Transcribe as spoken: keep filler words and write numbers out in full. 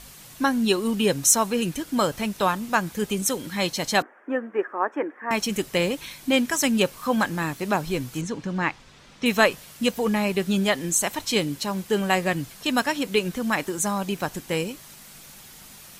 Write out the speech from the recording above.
mang nhiều ưu điểm so với hình thức mở thanh toán bằng thư tín dụng hay trả chậm, nhưng vì khó triển khai trên thực tế nên các doanh nghiệp không mặn mà với bảo hiểm tín dụng thương mại. Tuy vậy, nghiệp vụ này được nhìn nhận sẽ phát triển trong tương lai gần khi mà các hiệp định thương mại tự do đi vào thực tế.